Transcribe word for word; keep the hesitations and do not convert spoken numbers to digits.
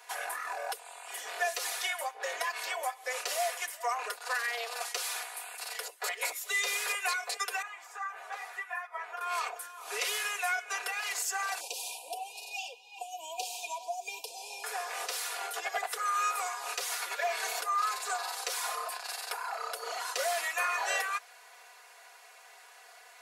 They pick you up, they lock you up, they take it for a crime. When it's the healing of the nation, but you never know. The healing of the nation. Keep it calmer, let it smarter. Burning on the